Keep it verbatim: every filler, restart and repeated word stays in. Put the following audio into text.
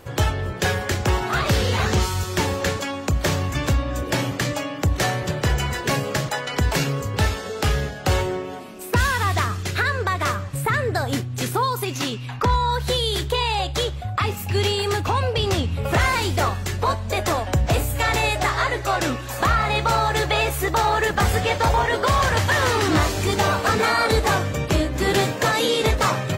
バスケットボールゴールフマクドナルド